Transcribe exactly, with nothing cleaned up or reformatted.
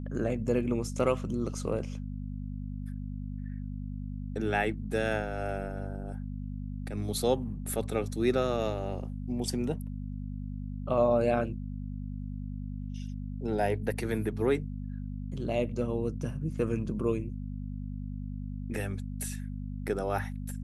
اللعيب ده رجله مسطرة، فاضل لك سؤال. اللعيب ده كان مصاب فترة طويلة الموسم ده. اه يعني. اللعيب ده كيفن دي بروين. اللعيب ده هو الذهبي كيفن دي بروين. جامد. كده واحد.